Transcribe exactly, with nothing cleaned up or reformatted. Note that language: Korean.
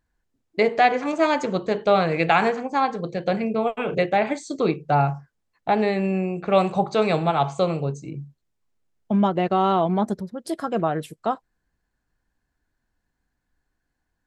내 딸이 상상하지 못했던, 이게 나는 상상하지 못했던 행동을 내 딸이 할 수도 있다. 라는 그런 걱정이 엄마를 앞서는 거지. 엄마, 내가 엄마한테 더 솔직하게 말해줄까?